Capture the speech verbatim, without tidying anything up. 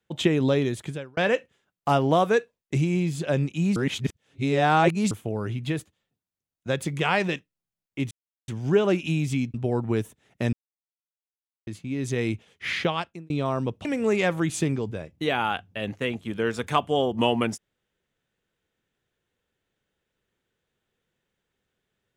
Dolce latest because I read it. I love it. He's an easy. Yeah, he's for. He just, that's a guy that it's really easy to board with. And he is a shot in the arm, seemingly every single day. Yeah, and thank you. There's a couple moments